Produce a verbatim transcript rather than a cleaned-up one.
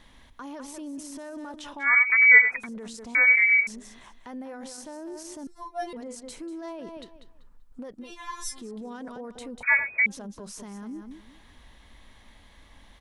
I have seen so much hard to understand, and they are so simple it is too late. Let me ask you one or two questions, Uncle Sam.